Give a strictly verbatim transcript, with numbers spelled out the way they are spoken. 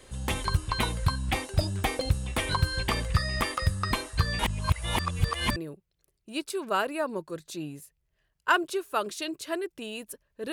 یہِ چھُ واریاہ موٚکُر چیٖز۔ امچہِ فنٛکشن چھنہٕ تیٖژ رٕژ۔